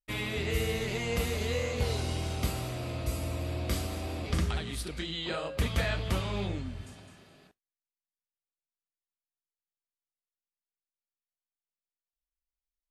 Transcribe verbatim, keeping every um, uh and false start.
I used to be a big baboon.